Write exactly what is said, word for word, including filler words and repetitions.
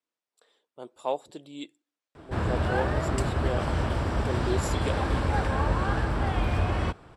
Man brauchte die Moderatoren nicht mehr, man löste sie ab.